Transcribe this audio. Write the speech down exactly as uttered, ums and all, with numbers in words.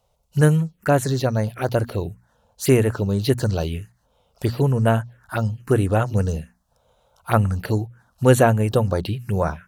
नों गाज्रि जानाय आदारखौ जे रोखोमै जोथोन लायो बेखौ नुना आं बोरैबा मोनो। आं नोंखौ मोजाङै दं बायदि नुवा।